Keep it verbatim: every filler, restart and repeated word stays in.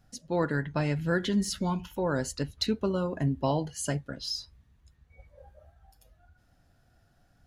It is bordered by a virgin swamp forest of tupelo and bald cypress.